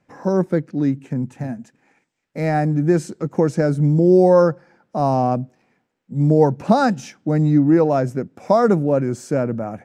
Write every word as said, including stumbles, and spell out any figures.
perfectly content. And this, of course, has more, uh, more punch when you realize that part of what is said about